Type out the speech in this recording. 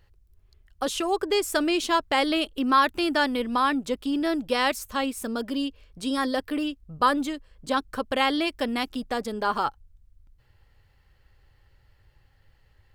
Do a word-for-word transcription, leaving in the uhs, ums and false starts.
अशोक दे समें शा पैह्‌लें, इमारतें दा निर्माण यकीनन गैर स्थाई समग्गरी जि'यां लकड़ी, बंझ जां खप्परैलें कन्नै कीता जंदा हा।